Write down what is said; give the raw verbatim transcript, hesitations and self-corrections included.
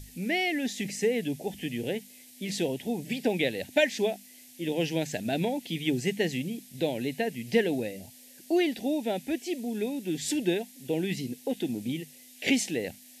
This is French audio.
Mais le succès est de courte durée, il se retrouve vite en galère. Pas le choix, il rejoint sa maman qui vit aux États-Unis dans l'état du Delaware, où il trouve un petit boulot de soudeur dans l'usine automobile Chrysler.